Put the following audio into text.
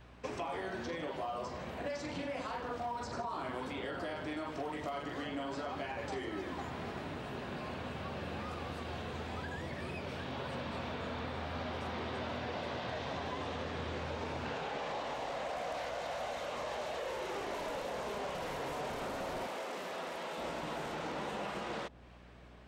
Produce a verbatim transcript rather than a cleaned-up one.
Fired J O-Bottles and execute a high-performance climb with the aircraft in a forty-five degree nose-up attitude.